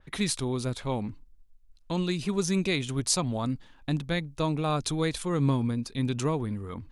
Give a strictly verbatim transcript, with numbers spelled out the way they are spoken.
Christo was at home. Only he was engaged with someone and begged Danglars to wait for a moment in the drawing room.